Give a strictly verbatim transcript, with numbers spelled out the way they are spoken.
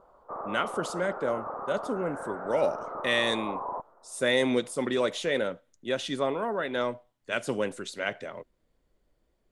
not for SmackDown. That's a win for Raw. And same with somebody like Shayna. Yes, she's on Raw right now. That's a win for SmackDown.